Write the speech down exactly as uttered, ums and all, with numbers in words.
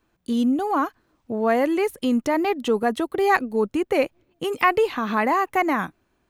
ᱤᱧ ᱱᱚᱶᱟ wireless internet ᱡᱳᱜᱟᱡᱳᱜ ᱨᱮᱭᱟᱜ ᱜᱚᱛᱤ ᱛᱮ ᱤᱧ ᱟᱹᱰᱤ ᱦᱟᱦᱟᱲᱟ ᱟᱠᱟᱱᱟ ᱾